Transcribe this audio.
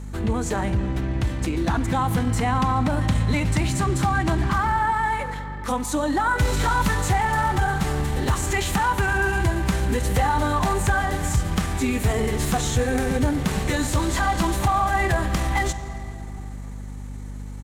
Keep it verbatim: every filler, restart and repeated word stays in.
nur sein. Die Landgrafentherme lädt dich zum Träumen ein. Komm zur Landgrafentherme, lass dich verwöhnen, mit Wärme und Salz die Welt verschönen. Gesundheit und Freude